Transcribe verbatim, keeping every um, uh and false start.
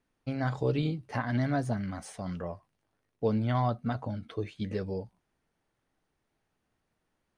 می نخوری طعنه مزن مستان را، بنیاد مکن تو حیله و